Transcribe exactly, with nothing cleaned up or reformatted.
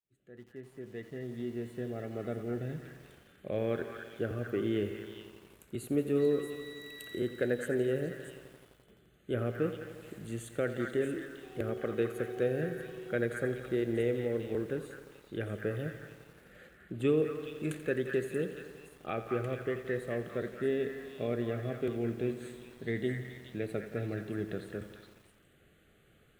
इस तरीके से देखें, ये जैसे हमारा मदरबोर्ड है और यहाँ पे ये इसमें जो एक कनेक्शन ये है यहाँ पे, जिसका डिटेल यहाँ पर देख सकते हैं। कनेक्शन के नेम और वोल्टेज यहाँ पे है, जो इस तरीके से आप यहाँ पे ट्रेस आउट करके और यहाँ पे वोल्टेज रीडिंग ले सकते हैं मल्टीमीटर से।